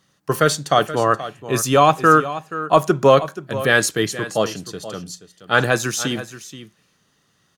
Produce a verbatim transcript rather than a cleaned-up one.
Professor Tajwar is the author, is the author of the book, of the book Advanced Space, Advanced Propulsion, Space Propulsion Systems, Systems and has received, and has received